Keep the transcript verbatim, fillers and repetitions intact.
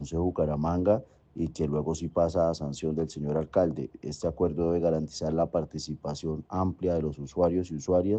Consejo de Bucaramanga y que luego sí pasa a sanción del señor alcalde. Este acuerdo debe garantizar la participación amplia de los usuarios y usuarias